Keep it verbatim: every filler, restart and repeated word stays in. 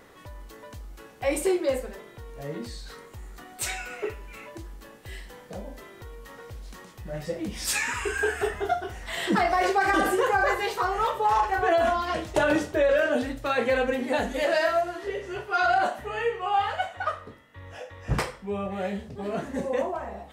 É isso aí mesmo, né? É isso. Tá bom. Mas é isso. Aí vai devagarzinho pra ver se eles falam, não volta, mas tava esperando a gente falar que era brincadeira, ela a gente não falou, foi embora. Boa, mãe. Boa. Boa, é.